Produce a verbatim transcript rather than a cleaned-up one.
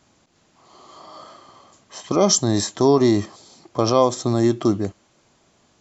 страшные истории пожалуйста на ютубе